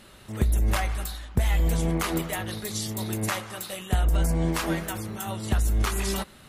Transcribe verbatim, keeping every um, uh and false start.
With the break them, mad cause we take it down, the bitches when we take them, they love us, going off from hoes, y'all some pussy.